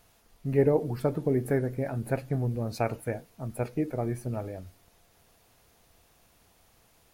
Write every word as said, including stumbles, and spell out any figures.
Gero gustatuko litzaidake antzerki munduan sartzea, antzerki tradizionalean.